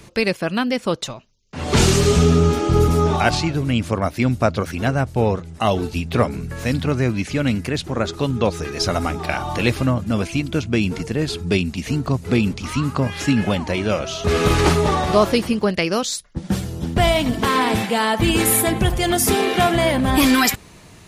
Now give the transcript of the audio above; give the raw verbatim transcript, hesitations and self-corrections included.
Pérez Fernández ocho. Ha sido una información patrocinada por Auditrom, Centro de Audición en Crespo Rascón doce de Salamanca. Teléfono novecientos veintitrés veinticinco veinticinco cincuenta y dos. doce y cincuenta y dos. Ven a Gadis, el precio no es un problema. En nuestra